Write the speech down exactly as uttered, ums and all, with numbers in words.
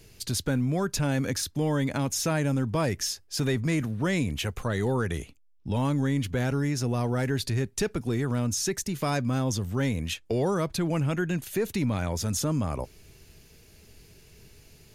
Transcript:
to spend more time exploring outside on their bikes, so they've made range a priority. Long-range batteries allow riders to hit typically around sixty-five miles of range or up to one hundred fifty miles on some models.